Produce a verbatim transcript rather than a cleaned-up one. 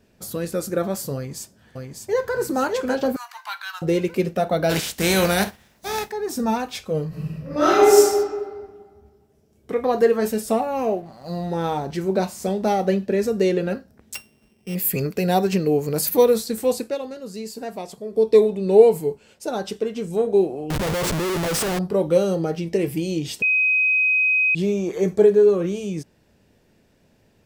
das gravações. Ele é carismático, né? Já viu a propaganda dele que ele tá com a Galisteu, né? É carismático. Mas o programa dele vai ser só uma divulgação da, da empresa dele, né? Enfim, não tem nada de novo, né? Se, for, se fosse pelo menos isso, né, Vasco? Com conteúdo novo, sei lá, tipo, ele divulga os negócios dele, mas sei lá, um programa de entrevista, de empreendedorismo.